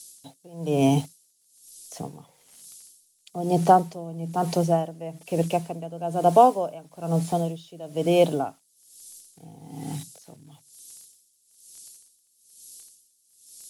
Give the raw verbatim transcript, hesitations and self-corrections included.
Quindi insomma, ogni tanto ogni tanto serve, anche perché ha cambiato casa da poco e ancora non sono riuscita a vederla. Ehm, insomma.